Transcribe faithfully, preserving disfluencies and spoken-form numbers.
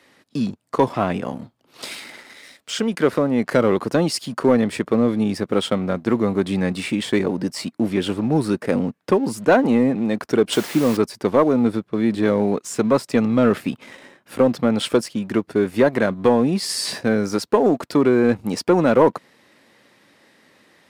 i kochają. Przy mikrofonie Karol Kotański, kłaniam się ponownie i zapraszam na drugą godzinę dzisiejszej audycji Uwierz w muzykę. To zdanie, które przed chwilą zacytowałem, wypowiedział Sebastian Murphy, frontman szwedzkiej grupy Viagra Boys, zespołu, który niespełna rok